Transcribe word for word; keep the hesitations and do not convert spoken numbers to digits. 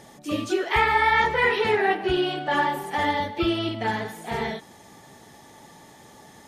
Did you ever hear a bee buzz, a bee buzz, a